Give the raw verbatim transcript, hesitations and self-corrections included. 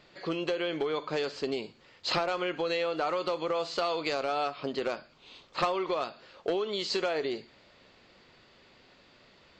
군대를 모욕하였으니 사람을 보내어 나로 더불어 싸우게 하라 한지라. 사울과 온 이스라엘이